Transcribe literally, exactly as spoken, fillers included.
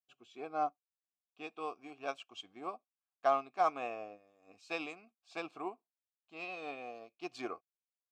είκοσι ένα και το δύο χιλιάδες είκοσι δύο, κανονικά με sell-in, sell-through και, και τζίρο.